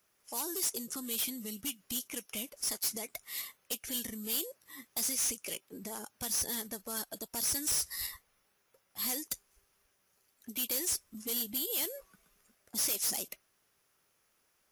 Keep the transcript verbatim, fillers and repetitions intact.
all this information will be decrypted such that it will remain as a secret. The person, the, the person's health details will be in a safe side.